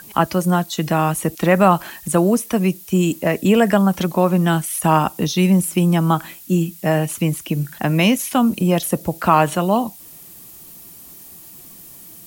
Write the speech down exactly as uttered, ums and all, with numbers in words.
a to znači da se treba zaustaviti ilegalna trgovina sa živim svinjama i svinjskim mesom, jer se pokazalo